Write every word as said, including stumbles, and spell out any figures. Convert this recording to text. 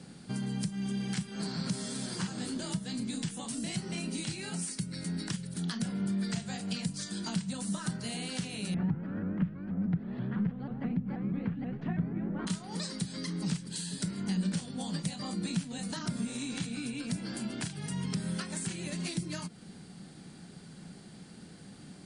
I've been loving you for many years. I know every inch of your body. I know the things that really turn you on, and I don't want to ever be without me. I can see it in your